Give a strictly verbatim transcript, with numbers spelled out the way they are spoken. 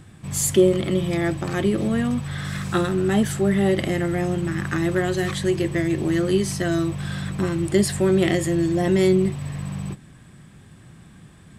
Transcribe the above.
skin and hair body oil. Um, my forehead and around my eyebrows actually get very oily, so um, this formula is in lemon,